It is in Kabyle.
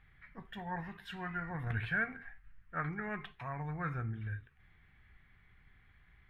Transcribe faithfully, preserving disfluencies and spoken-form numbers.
Ad tuɣaleḍ ad tettwaliḍ aberkan, rnu ad d-teqqareḍ wa d amellal.